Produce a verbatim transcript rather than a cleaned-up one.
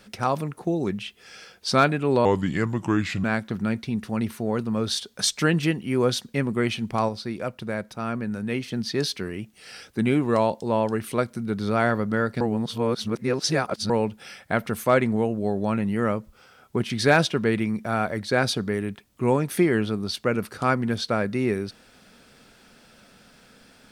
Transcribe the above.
Calvin Coolidge signed into law the Immigration Act of nineteen twenty-four, the most stringent U S immigration policy up to that time in the nation's history. The new law reflected the desire of Americans with the world after fighting World War One in Europe, which exacerbating uh, exacerbated growing fears of the spread of communist ideas.